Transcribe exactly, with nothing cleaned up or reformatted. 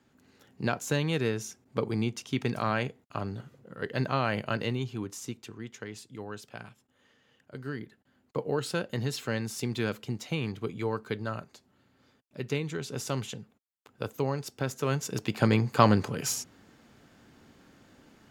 Not saying it is, but we need to keep an eye on an eye on any who would seek to retrace Yor's path. Agreed, but Orsa and his friends seem to have contained what Yor could not. A dangerous assumption. The Thorn's pestilence is becoming commonplace.